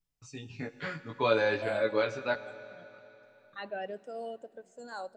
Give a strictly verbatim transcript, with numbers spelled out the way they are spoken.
Sim, no colégio, né, É, agora você tá agora eu tô tô profissional,